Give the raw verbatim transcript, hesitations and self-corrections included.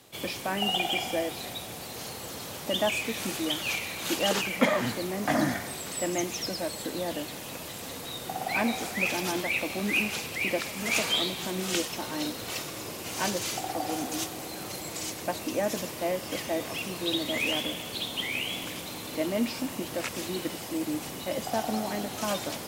bespeien sie sich selbst. Denn das wissen wir, die Erde gehört nicht dem Menschen, der Mensch gehört zur Erde. Alles ist miteinander verbunden, wie das Blut, das eine Familie vereint. Alles ist verbunden. Was die Erde befällt, befällt auch die Söhne der Erde. Der Mensch schuf nicht das Gewebe des Lebens, er ist darin nur eine Faser.